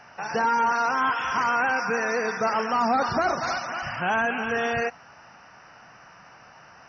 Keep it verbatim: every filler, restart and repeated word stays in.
حبيب الله أكبر. هل